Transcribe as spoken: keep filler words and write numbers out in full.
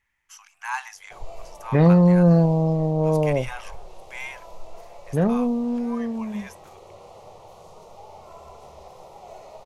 Los orinales, viejo, nos estaba no. pateando. Los quería romper. Estaba no. muy molesto.